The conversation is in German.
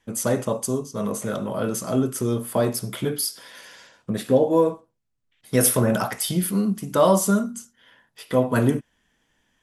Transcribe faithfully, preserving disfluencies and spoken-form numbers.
Zeit hatte, sondern das sind ja nur alles alte Fights und Clips. Und ich glaube, jetzt von den Aktiven, die da sind, ich glaube, mein